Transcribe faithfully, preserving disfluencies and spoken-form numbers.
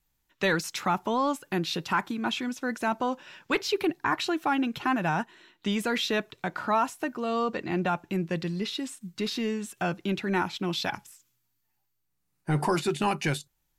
There's truffles and shiitake mushrooms, for example, which you can actually find in Canada. These are shipped across the globe and end up in the delicious dishes of international chefs. And of course, it's not just